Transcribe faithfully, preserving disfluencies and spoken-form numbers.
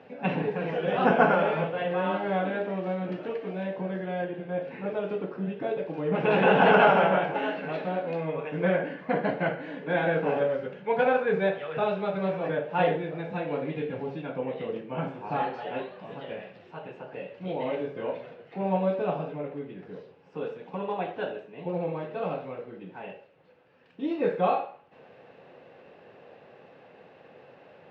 ありがとうございます。ありがとうございます。ちょっとね、これぐらい上げてね、だからちょっと首かいた子もいますね。また、うん、ね、ね、ありがとうございます。もう必ずですね、楽しませますので、はい、ぜひね、最後まで見ててほしいなと思っております。はい、はい、さて、さて、さて、もうあれですよ。このままいったら始まる空気ですよ。そうですね。このままいったらですね。このままいったら始まる空気です。はい。いいですか？